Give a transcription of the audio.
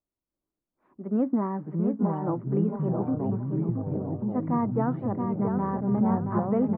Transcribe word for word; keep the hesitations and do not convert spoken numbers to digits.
Dnes nás, dnes možno v blízkej budúcnosti čaká ďalšia významná zmena a veľká